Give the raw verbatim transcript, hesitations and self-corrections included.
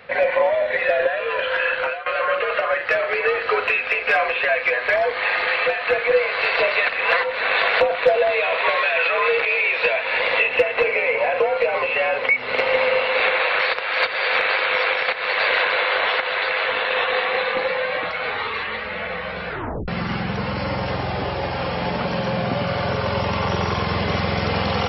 Le pont et la neige. Alors la moto, ça va être terminé ce côté-ci, Pierre-Michel Guessel. sept degrés ici, Saint-Gatineau. Pas de soleil en ce moment. Journée grise. dix-sept degrés. À toi, Pierre-Michel.